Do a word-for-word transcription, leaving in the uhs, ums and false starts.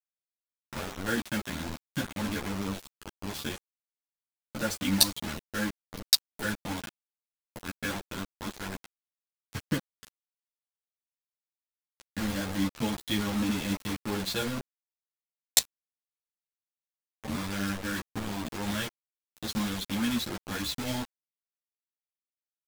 But it's very tempting. I want to get one of those. We'll see. But that's the emotion. It's very, very fun. And we have the Cold Steel Mini A K forty-seven. Another very cool little knife. This one is the mini, so it's very small.